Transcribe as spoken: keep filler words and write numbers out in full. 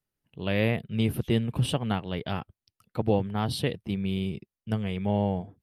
Le nifatin khuasaknak lei ah ka bawm hna seh timi na ngei maw?